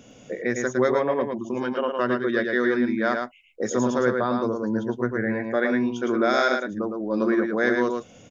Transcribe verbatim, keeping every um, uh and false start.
ese juego no me puso un momento nostálgico, ya que hoy en día eso no se ve tanto, los niños pues prefieren estar en un celular, haciendo, jugando videojuegos,